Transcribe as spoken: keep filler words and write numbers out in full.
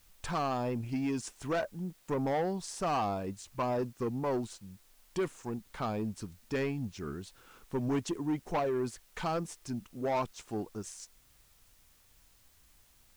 time he is threatened from all sides by the most different kinds of dangers, from which it requires constant watchful